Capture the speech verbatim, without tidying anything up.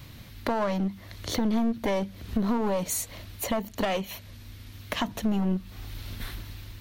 boen, llwynhendy, mhowys, trefdraeth, cadmiwm.